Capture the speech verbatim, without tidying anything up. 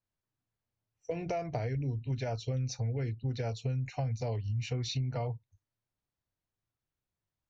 枫丹白露度假村曾为度假村创造营收新高。